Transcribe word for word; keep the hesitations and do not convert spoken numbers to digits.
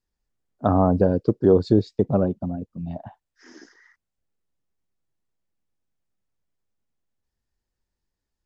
ああ、じゃあちょっと予習してから行かないとね。